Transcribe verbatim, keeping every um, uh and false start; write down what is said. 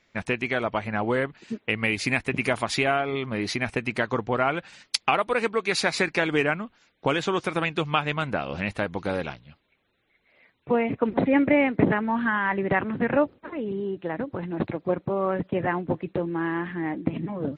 estética en la página web, en medicina estética facial, medicina estética corporal. Ahora, por ejemplo, que se acerca el verano, ¿cuáles son los tratamientos más demandados en esta época del año? Pues como siempre empezamos a librarnos de ropa y claro, pues nuestro cuerpo queda un poquito más uh, desnudo.